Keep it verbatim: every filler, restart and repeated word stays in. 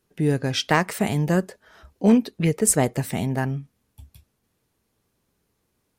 Bürger stark verändert und wird es weiter verändern.